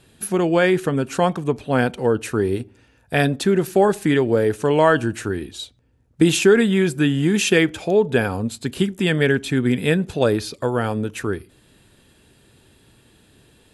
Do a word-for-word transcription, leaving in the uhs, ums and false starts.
foot away from the trunk of the plant or tree, and two to four feet away for larger trees. Be sure to use the U-shaped hold downs to keep the emitter tubing in place around the tree.